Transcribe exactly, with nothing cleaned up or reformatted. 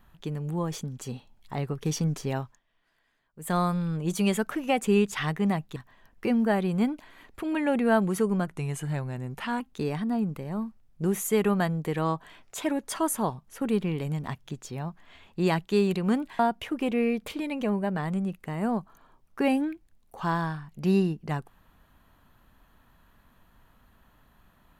크기는 무엇인지 알고 계신지요? 우선 이 중에서 크기가 제일 작은 악기, 꽹과리는 풍물놀이와 무속음악 등에서 사용하는 타악기의 하나인데요. 노쇠로 만들어 채로 쳐서 소리를 내는 악기지요. 이 악기의 이름은 표기를 틀리는 경우가 많으니까요. 꽹과리라고